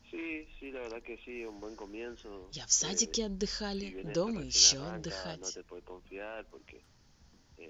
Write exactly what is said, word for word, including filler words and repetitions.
Sí, sí, la verdad que sí, un buen comienzo. Ya в садике отдыхали, дома еще отдыхать. No te puedes confiar porque eh,